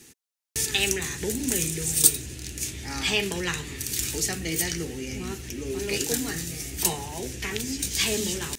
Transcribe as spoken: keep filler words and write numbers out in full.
Em là bún mì đùi, à. Thêm bộ lòng. Ủa sao đây ta lùi lùi kỹ cúng mình cổ cánh thêm bộ lòng.